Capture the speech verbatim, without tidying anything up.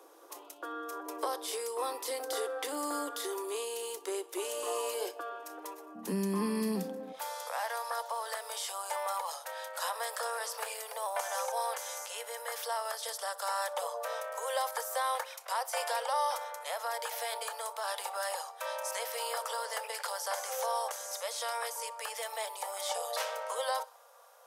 What you wanting to do to me, baby? Mm-hmm. Ride on my boat, let me show you my world. Come and caress me, you know what I want. Giving me flowers just like I do. Pull off the sound, party galore. Never defending nobody but you. Sniffing your clothing because of the fall. Special recipe, the menu it shows. Pull up.